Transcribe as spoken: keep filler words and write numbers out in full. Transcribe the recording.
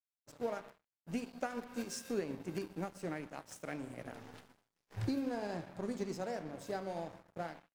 scuola di tanti studenti di nazionalità straniera. In provincia di Salerno siamo tra